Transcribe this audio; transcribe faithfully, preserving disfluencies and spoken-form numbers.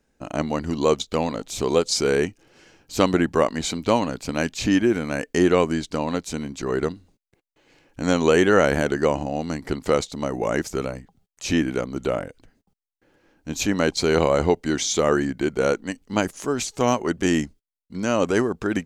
I'm one who loves donuts. So let's say somebody brought me some donuts, and I cheated, and I ate all these donuts and enjoyed them. And then later I had to go home and confess to my wife that I cheated on the diet. And she might say, oh, I hope you're sorry you did that. My first thought would be, no, they were pretty